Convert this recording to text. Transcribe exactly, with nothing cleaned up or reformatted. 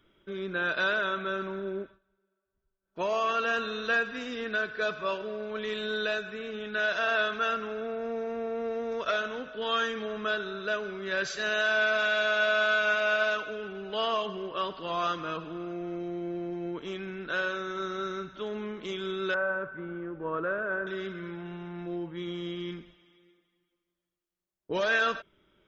الذين آمنوا قال الذين كفروا للذين آمنوا أنطعم من لو يشاء الله أطعمه إن أنتم إلا في ضلال مبين.